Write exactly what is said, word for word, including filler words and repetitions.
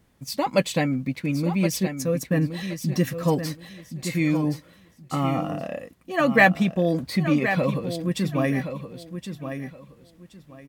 it's not much time between it's movies, time so it's been movies, difficult so it's been to, to uh, you know, uh, grab people to be a co-host, which is why you're co-host, which is why you're co-host, which is why.